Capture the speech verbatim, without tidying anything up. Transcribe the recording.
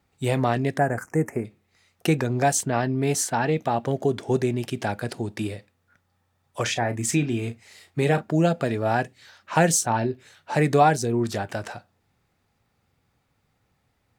यह मान्यता रखते थे कि गंगा स्नान में सारे पापों को धो देने की ताकत होती है, और शायद इसीलिए मेरा पूरा परिवार हर साल हरिद्वार ज़रूर जाता था।